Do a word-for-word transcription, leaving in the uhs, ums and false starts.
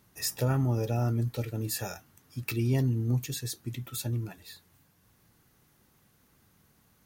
Estaba moderadamente organizada, y creían en muchos espíritus animales.